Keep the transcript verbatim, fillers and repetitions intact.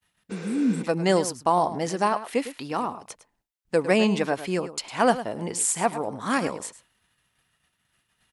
The mill's bomb is about fifty yards. The range of a field telephone is several miles.